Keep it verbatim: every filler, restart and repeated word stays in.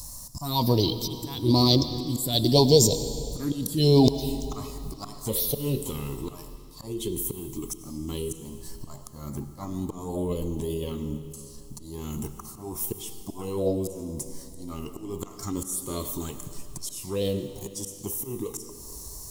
poverty. Keep that in mind. He decided to go visit. thirty-two. The food though, like Cajun food looks amazing. Like uh, the gumbo and the um, the uh, the crawfish boils and you know all of that kind of stuff. Like the shrimp. It just the food looks